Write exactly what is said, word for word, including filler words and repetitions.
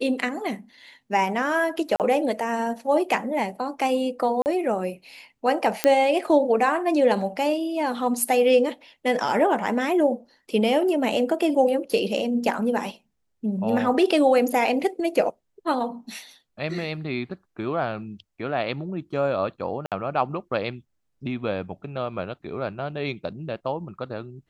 im ắng nè, và nó cái chỗ đấy người ta phối cảnh là có cây cối rồi quán cà phê, cái khu của đó nó như là một cái ờ, homestay riêng á, nên ở rất là thoải mái luôn. Thì nếu như mà em có cái gu giống chị thì em chọn như vậy. Ừ, nhưng mà Ồ, không biết cái gu em sao, em thích mấy chỗ hơn không? em em thì thích kiểu là kiểu là em muốn đi chơi ở chỗ nào đó đông đúc, rồi em đi về một cái nơi mà nó kiểu là nó, nó yên tĩnh, để tối mình có thể